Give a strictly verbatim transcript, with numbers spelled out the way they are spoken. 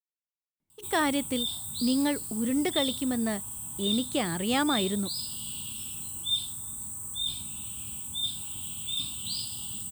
ഇക്കാര്യത്തിൽ നിങ്ങൾ ഉരുണ്ട് കളിക്കുമെന്ന് എനിക്ക് അറിയാമായിരുന്നു.